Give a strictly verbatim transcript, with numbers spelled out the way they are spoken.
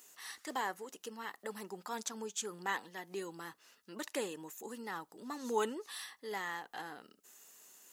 Thưa bà Vũ Thị Kim Họa, đồng hành cùng con trong môi trường mạng là điều mà bất kể một phụ huynh nào cũng mong muốn là uh,